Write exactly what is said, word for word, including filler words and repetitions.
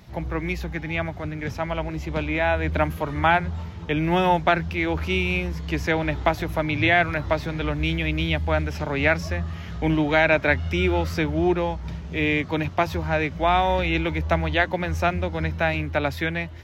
compromisos que teníamos cuando ingresamos a la municipalidad de transformar el nuevo Parque O'Higgins, que sea un espacio familiar, un espacio donde los niños y niñas puedan desarrollarse, un lugar atractivo, seguro, eh, con espacios adecuados, y es lo que estamos ya comenzando con estas instalaciones.